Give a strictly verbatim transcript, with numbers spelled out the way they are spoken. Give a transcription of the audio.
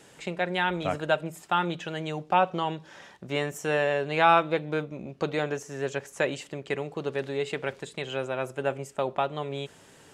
księgarniami, tak. z wydawnictwami, czy one nie upadną, więc no ja jakby podjąłem decyzję, że chcę iść w tym kierunku, dowiaduję się praktycznie, że zaraz wydawnictwa upadną i